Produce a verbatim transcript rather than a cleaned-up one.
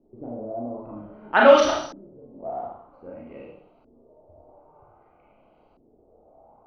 I know what's coming. I know what's coming. Wow, still ain't get it.